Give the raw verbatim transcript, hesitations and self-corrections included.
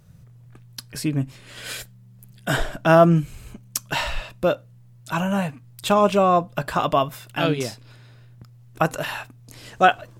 Excuse me. Um, but I don't know. Jar Jar a cut above. And oh yeah. I, like